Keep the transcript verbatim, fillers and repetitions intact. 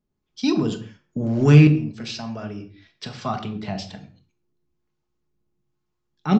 He was waiting for somebody to fucking test him. I'm